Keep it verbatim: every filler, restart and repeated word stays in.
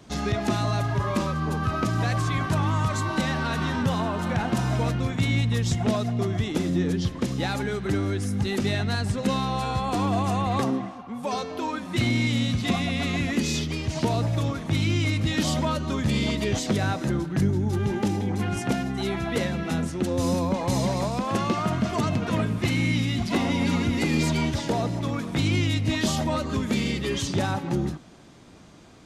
Ты мало проку, да чего ж мне одиноко? Вот увидишь, вот увидишь, я влюблюсь тебе назло. Вот увидишь, вот увидишь, вот увидишь, я влюблюсь тебе назло. Вот увидишь, вот увидишь, вот увидишь, я влюблюсь.